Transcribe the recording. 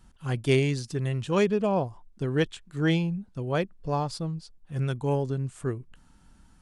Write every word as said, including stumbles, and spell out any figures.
I gazed and enjoyed it all, the rich green, the white blossoms, and the golden fruit.